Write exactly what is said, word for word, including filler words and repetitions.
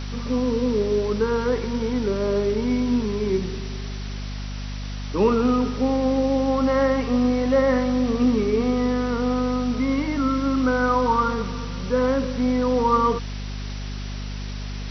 تلقون إليهم بالمودة